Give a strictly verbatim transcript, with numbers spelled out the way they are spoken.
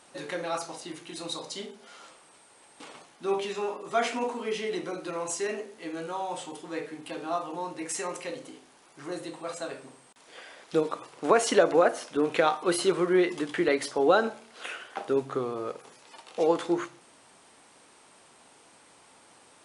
de caméras sportives qu'ils ont sorties. Donc ils ont vachement corrigé les bugs de l'ancienne et maintenant on se retrouve avec une caméra vraiment d'excellente qualité. Je vous laisse découvrir ça avec moi. Donc voici la boîte, donc a aussi évolué depuis la X Pro One. Donc euh, on retrouve